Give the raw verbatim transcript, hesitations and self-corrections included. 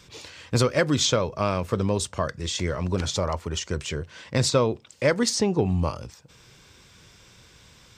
And so every show, uh, for the most part this year, I'm going to start off with a scripture. And so every single month,